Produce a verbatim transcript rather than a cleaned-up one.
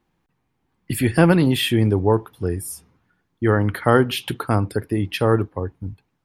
If you have any issue in the workplace, you are encouraged to contact the H R department.